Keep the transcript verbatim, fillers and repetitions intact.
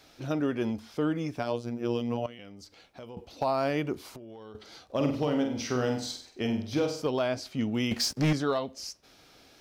one hundred thirty thousand Illinoisans have applied for unemployment insurance in just the last few weeks. These are out.